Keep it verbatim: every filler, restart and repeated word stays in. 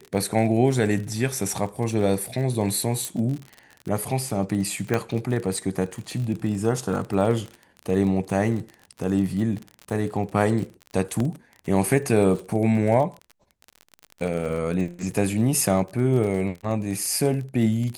Parce qu'en gros, j'allais te dire, ça se rapproche de la France dans le sens où la France, c'est un pays super complet parce que t'as tout type de paysage, t'as la plage, t'as les montagnes, t'as les villes, t'as les campagnes, t'as tout. Et en fait, euh, pour moi, euh, les États-Unis, c'est un peu euh, l'un des seuls pays